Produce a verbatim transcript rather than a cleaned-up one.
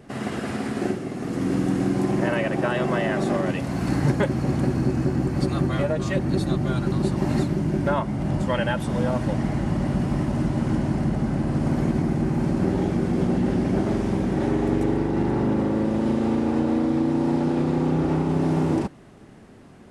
And I got a guy on my ass already. It's not bad. Yeah, that shit? It's not bad at all, some of this. No, it's running absolutely awful.